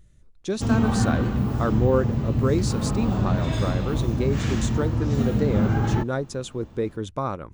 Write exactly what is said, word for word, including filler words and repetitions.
Just out of sight are moored a brace of steam pile drivers engaged in strengthening the dam which unites us with Baker's Bottom.